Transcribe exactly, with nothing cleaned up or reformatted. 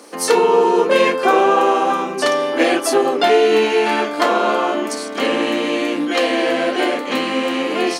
zu mir kommt, wer zu mir kommt, den werde ich